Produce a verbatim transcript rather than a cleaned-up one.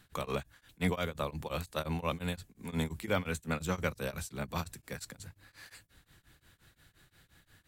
Kalle niin aikataulun puolesta. Ja mulla meni niin kirjaimellisesti mennä joka kerta jäädä silleen pahasti kesken se.